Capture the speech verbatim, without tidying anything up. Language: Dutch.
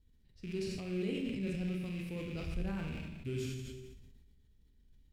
zit dus alleen in het hebben van die voorbedachte raden. Dus